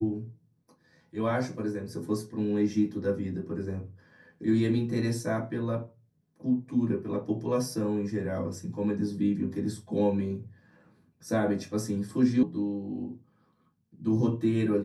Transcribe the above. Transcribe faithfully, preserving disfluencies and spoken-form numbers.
Eu acho, por exemplo, se eu fosse para um Egito da vida, por exemplo, eu ia me interessar pela cultura, pela população em geral, assim, como eles vivem, o que eles comem, sabe? Tipo assim, fugiu do, do roteiro